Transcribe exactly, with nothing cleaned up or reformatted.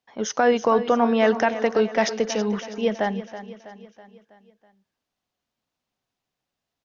Euskadiko Autonomia Elkarteko ikastetxe guztietan.